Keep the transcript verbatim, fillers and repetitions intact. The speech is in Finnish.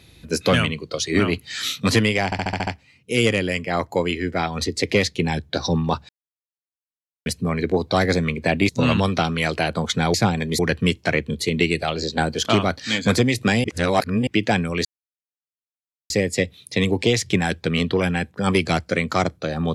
Se toimii niin kuin tosi hyvin. Mutta se, mikä ei edelleenkään ole kovin hyvä, on sitten se keskinäyttöhomma. Mistä me on nyt puhuttu aikaisemminkin, tämä Disney on mm. montaa mieltä, että onko nämä uudet, uudet mittarit nyt siinä digitaalisessa näytössä kivat. Niin mutta se, mistä mä en se ole pitänyt, oli se, että se, se niin kuin keskinäyttö, mihin tulee näitä navigaattorin karttoja ja muuta,